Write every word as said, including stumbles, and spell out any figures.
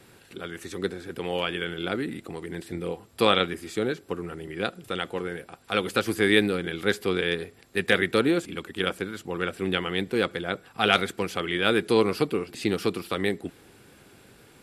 la decisión que se tomó ayer en el Labi y como vienen siendo todas las decisiones por unanimidad, están acorde a, a lo que está sucediendo en el resto de, de territorios y lo que quiero hacer es volver a hacer un llamamiento y apelar a la responsabilidad de todos nosotros, si nosotros también cumplimos.